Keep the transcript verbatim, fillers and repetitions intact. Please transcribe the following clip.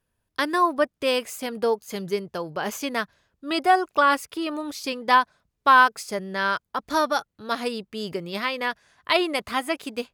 ꯑꯅꯧꯕ ꯇꯦꯛꯁ ꯁꯦꯝꯗꯣꯛ ꯁꯦꯝꯖꯤꯟ ꯇꯧꯕ ꯑꯁꯤꯅ ꯃꯤꯗꯜ ꯀ꯭ꯂꯥꯁꯀꯤ ꯏꯃꯨꯡꯁꯤꯡꯗ ꯄꯥꯛ ꯁꯟꯅ ꯑꯐꯕ ꯃꯍꯩ ꯄꯤꯒꯅꯤ ꯍꯥꯏꯅ ꯑꯩꯅ ꯊꯥꯖꯈꯤꯗꯦ꯫